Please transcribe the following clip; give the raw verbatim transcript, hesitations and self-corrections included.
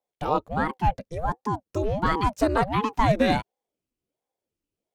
Stock market ಇವತ್ತು ತುಂಬಾನೇ ಚೆನ್ನಾಗಿ ನಡೀತಾ ಇದೆ.